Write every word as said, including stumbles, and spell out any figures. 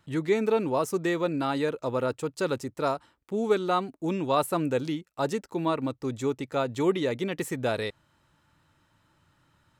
ಯುಗೇಂದ್ರನ್ ವಾಸುದೇವನ್ ನಾಯರ್ ಅವರ ಚೊಚ್ಚಲ ಚಿತ್ರ ಪೂವೆಲ್ಲಾಂ ಉನ್ ವಾಸಂದಲ್ಲಿ ಅಜಿತ್ ಕುಮಾರ್ ಮತ್ತು ಜ್ಯೋತಿಕಾ ಜೋಡಿಯಾಗಿ ನಟಿಸಿದ್ದಾರೆ.